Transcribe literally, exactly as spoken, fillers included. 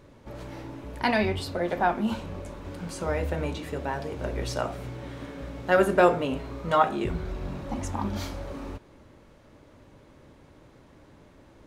I know you're just worried about me. I'm sorry if I made you feel badly about yourself. That was about me, not you. Thanks, Mom.